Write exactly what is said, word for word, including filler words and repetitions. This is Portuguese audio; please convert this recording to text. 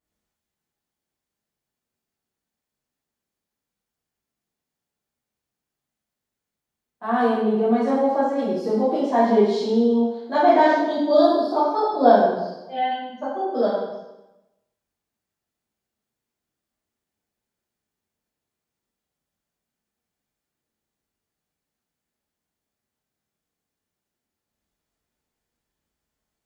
Ai, amiga, mas eu vou fazer isso. Eu vou pensar direitinho. Na verdade, por enquanto, só são planos. É, só são planos.